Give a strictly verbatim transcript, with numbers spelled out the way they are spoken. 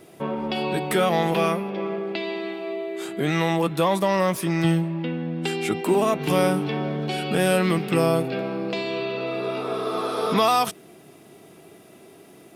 Les cœurs en vrac, une ombre danse dans l'infini. Je cours après, mais elle me plaque. Marche.